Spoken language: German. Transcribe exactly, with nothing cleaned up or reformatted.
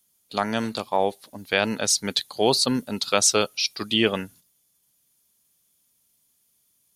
langem darauf und werden es mit großem Interesse studieren.